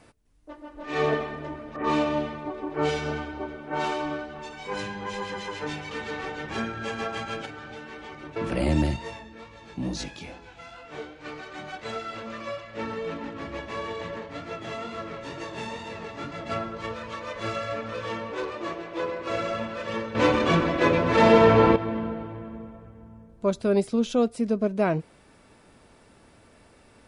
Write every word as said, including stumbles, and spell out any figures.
Vreme muzike. Poštovani slušaoci, dobar dan.